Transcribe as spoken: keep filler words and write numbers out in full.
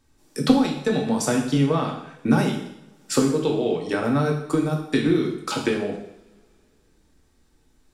とは言っても、まあ、最近はないそういうことをやらなくなってる家庭も